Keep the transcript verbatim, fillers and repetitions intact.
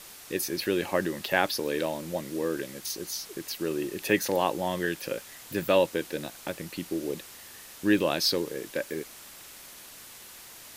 it's it's really hard to encapsulate all in one word, and it's it's it's really it takes a lot longer to develop it than I think people would realize. So it, that it,